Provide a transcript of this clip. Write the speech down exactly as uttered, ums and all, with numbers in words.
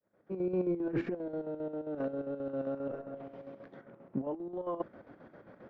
يشاء والله